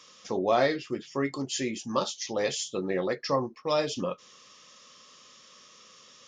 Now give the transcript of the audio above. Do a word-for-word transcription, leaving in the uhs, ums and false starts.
for waves with frequencies much less than the electron plasma.